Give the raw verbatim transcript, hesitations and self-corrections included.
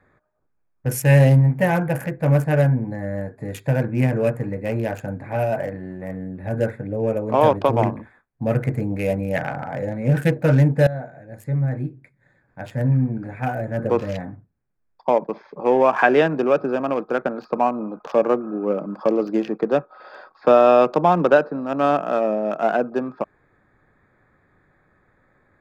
بس آه، ان انت عندك خطة مثلا آه، تشتغل بيها الوقت اللي جاي عشان تحقق ال- الهدف اللي هو لو انت اه بتقول طبعا. ماركتينج يعني ع- يعني ايه الخطة اللي انت راسمها ليك عشان تحقق الهدف ده بص يعني؟ اه بص هو حاليا دلوقتي زي ما انا قلت لك، انا لسه طبعا متخرج ومخلص جيش وكده. فطبعا بدأت ان انا آه، اقدم